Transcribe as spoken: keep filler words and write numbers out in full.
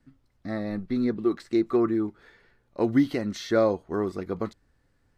and being able to scapegoat to a weekend show where it was like a bunch